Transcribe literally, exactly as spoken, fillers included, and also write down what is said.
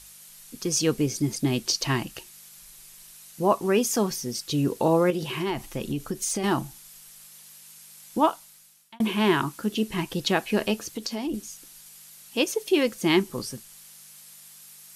does your business need to take? What resources do you already have that you could sell? What and how could you package up your expertise? Here's a few examples of